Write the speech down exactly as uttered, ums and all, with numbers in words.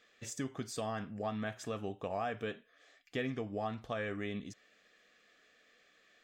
They still could sign one max level guy, but getting the one player in is